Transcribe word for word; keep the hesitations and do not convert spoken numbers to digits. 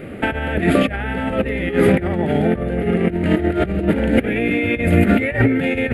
This child is gone. Please forgive me.